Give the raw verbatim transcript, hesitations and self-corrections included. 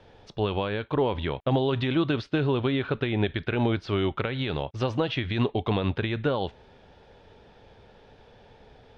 спливає кров'ю. А молоді люди встигли виїхати і не підтримують свою країну, зазначив він у коментарі Делф.